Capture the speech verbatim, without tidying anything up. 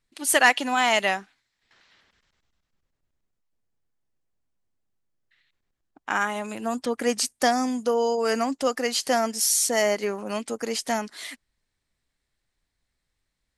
Ou será que não era? Ai, eu não tô acreditando. Eu não tô acreditando, sério. Eu não tô acreditando.